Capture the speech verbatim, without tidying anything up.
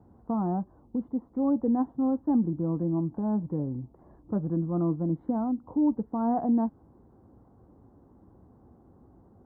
fire which destroyed the National Assembly building on Thursday. President Ronald Venetian called the fire a national